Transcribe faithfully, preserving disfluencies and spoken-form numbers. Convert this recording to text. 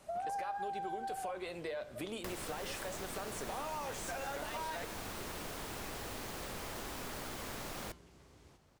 Es gab nur die berühmte Folge, in der Willi in die fleischfressende Pflanze war. Oh,